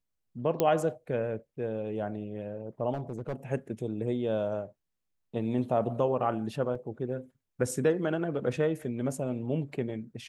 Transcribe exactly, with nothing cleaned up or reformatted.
برضو عايزك آه، ت- يعني آه، طالما انت ذكرت حته اللي هي ان انت بتدور على اللي شبهك وكده، بس دايما انا ببقى شايف ان مثلا ممكن